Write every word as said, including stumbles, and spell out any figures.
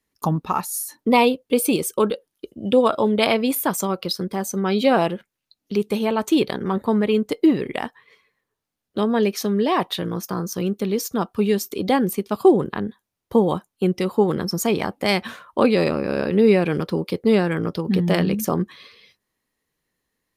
kompass. Nej, precis. Och då om det är vissa saker sånt här som man gör lite hela tiden, man kommer inte ur det. Då har man liksom lärt sig någonstans och inte lyssna på just i den situationen på intuitionen som säger att det är oj oj oj, oj nu gör du något tokigt, nu gör du något tokigt. Mm. Det är liksom